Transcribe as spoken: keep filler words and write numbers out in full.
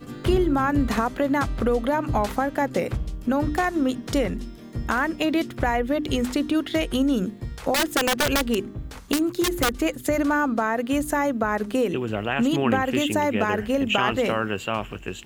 ᱥᱠᱤᱞ ᱢᱟᱱ ᱫᱷᱟᱯ ᱨᱮᱱᱟᱜ ᱯᱨᱳᱜᱨᱟᱢ ᱚᱯᱷᱟᱨ ᱠᱟᱛᱮ ᱱᱚᱝᱠᱟᱱ ᱢᱤᱫᱴᱟᱝ ᱟᱱᱮᱰᱮᱰ ᱯᱨᱟᱭᱵᱷᱮᱴ ᱤᱱᱥᱴᱤᱴᱤᱭᱩᱴ ᱨᱮ ᱤᱧᱤᱧ ᱚᱞ ᱥᱮᱞᱮᱫᱚᱜ ᱞᱟᱹᱜᱤᱫ ᱤᱧ ᱠᱤ ᱥᱮᱪᱮᱫ ᱥᱮᱨᱢᱟ ᱵᱟᱨᱜᱮᱥᱟᱭ ᱵᱟᱨᱜᱮᱞ ᱢᱤᱫ ᱵᱟᱨᱜᱮᱥᱟᱭ ᱵᱟᱨᱜᱮᱞ ᱵᱟᱨ ᱨᱮ